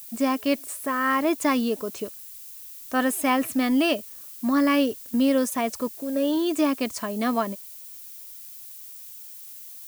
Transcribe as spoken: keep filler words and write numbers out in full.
Jacket साह्रै चाहिएको थियो तर सेल्सम्यानले मलाई मेरो साइजको कुनै ज्याकेट छैन भने।